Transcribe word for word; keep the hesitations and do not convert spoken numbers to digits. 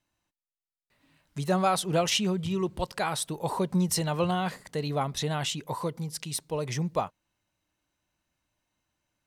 Vítám vás u dalšího dílu podcastu Ochotníci na vlnách, který vám přináší ochotnický spolek Žumpa.